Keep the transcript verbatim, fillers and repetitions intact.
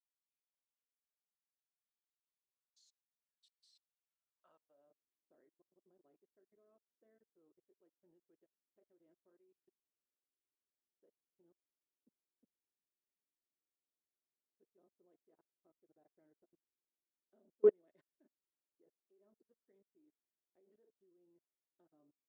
Uh, sorry, my light is starting to go off there, so if it like turns into a techno dance party, just, you know, put you on some like Daft Punk in the background or something. Um, so anyway, yes, eight ounces of cream cheese. I ended up doing um,